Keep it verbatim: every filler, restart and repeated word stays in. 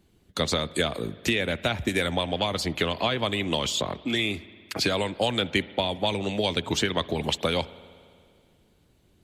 ja tiede, tähtitieden maailma varsinkin on aivan innoissaan. Niin. Siellä on onnen tippaa valunut muualta kuin silmäkulmasta jo